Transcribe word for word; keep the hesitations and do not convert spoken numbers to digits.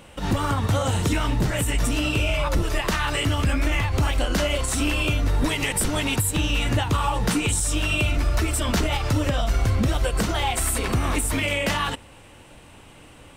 Bomb a young president, put the island on the map like a legend. Winter twenty ten, the audition. Bitch, I'm back with another classic. It's made out.